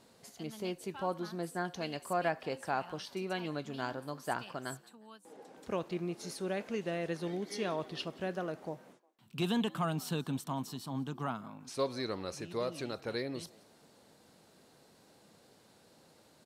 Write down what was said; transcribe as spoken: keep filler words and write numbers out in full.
mjeseci poduzme značajne korake ka poštivanju međunarodnog zakona. Protivnici su rekli da je rezolucija otišla predaleko. S obzirom na situaciju na terenu,